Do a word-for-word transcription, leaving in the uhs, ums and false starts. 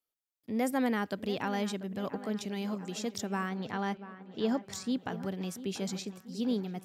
Neznamená to prý ale, že by bylo ukončeno jeho vyšetřování, ale jeho případ bude nejspíše řešit jiný německý